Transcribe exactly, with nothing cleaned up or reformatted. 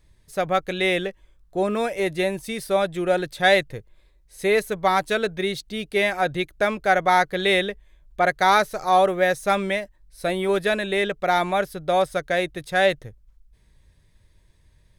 सभक लेल कोनो एजेन्सीसँ जुड़ल छथि, शेष बाँचल दृष्टिकेँ अधिकतम करबाक लेल प्रकाश आओर वैषम्य संयोजन लेल परामर्श दऽ सकैत छथि।